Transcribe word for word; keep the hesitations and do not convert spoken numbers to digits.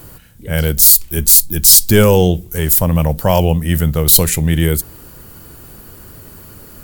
Yes. And it's it's it's still a fundamental problem, even though social media is